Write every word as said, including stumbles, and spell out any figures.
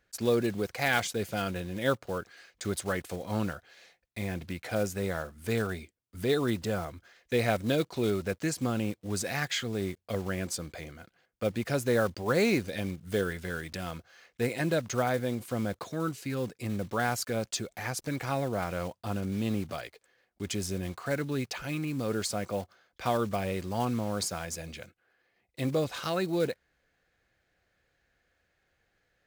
It's loaded with cash they found in an airport to its rightful owner. And because they are very, very dumb, they have no clue that this money was actually a ransom payment. But because they are brave and very, very dumb, they end up driving from a cornfield in Nebraska to Aspen, Colorado on a mini bike, which is an incredibly tiny motorcycle powered by a lawnmower-size engine. In both Hollywood